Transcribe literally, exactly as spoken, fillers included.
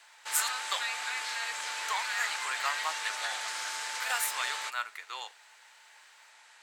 ずっとどんなにこれ頑張ってもクラスは良くなるけど